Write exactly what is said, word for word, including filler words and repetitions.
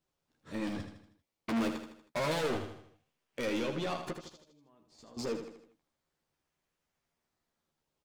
And I'm like, oh, yeah, you'll be out for seven months. I was like,